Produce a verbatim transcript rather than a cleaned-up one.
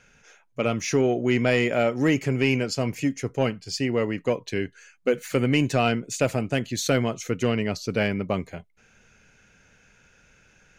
But I'm sure we may uh, reconvene at some future point to see where we've got to. But for the meantime, Stefan, thank you so much for joining us today in the bunker.